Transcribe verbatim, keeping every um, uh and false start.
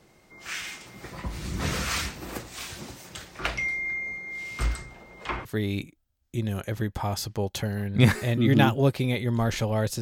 Every, you know, every possible turn, and you're not looking at your martial arts